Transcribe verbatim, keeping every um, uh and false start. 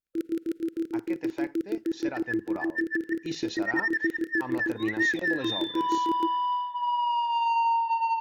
Aquest efecte serà temporal i cessarà amb la terminació de les obres.